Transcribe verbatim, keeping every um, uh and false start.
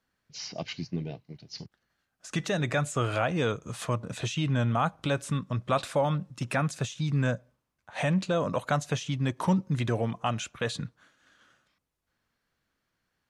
als abschließende Bemerkung dazu. Es gibt ja eine ganze Reihe von verschiedenen Marktplätzen und Plattformen, die ganz verschiedene Händler und auch ganz verschiedene Kunden wiederum ansprechen.